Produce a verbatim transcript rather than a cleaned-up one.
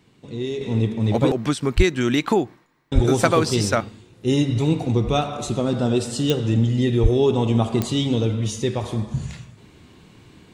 Et on, est, on, est on, pas... peut, on peut se moquer de l'éco. Ça va aussi, ça. Et donc, on ne peut pas se permettre d'investir des milliers d'euros dans du marketing, dans de la publicité partout.